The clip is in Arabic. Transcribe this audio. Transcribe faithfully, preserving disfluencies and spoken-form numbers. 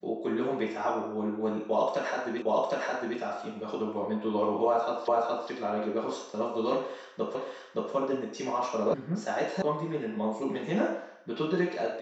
وكلّهم بيتعبوا وال وال وأكتر حد بي وأكتر حد بيتعب فيهم بياخد أربعمية دولار وهو قاعد حاطط قاعد حاطط رجل على رجل بياخد ستة آلاف دولار. ده بف ده بفرض إن الteam عشرة بس. اهم. ساعتها الأرقام دي من المنظور من هنا بتدرك قد